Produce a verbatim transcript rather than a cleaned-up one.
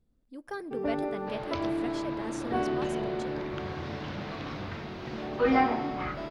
You can't do better than get out the fresh air as soon as possible, Chica.